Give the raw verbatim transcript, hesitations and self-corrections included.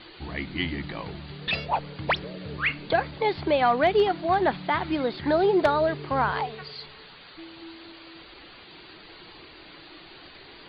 Right, here you go. Darkness may already have won a fabulous million dollar prize.